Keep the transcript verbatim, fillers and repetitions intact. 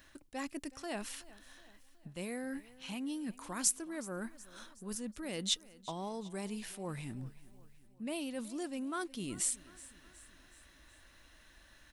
back at the cliff, there, hanging across the river, was a bridge all ready for him, made of living monkeys.